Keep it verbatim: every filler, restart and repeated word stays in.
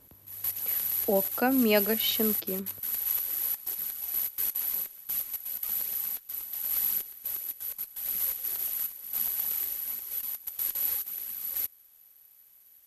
окко мега щенки.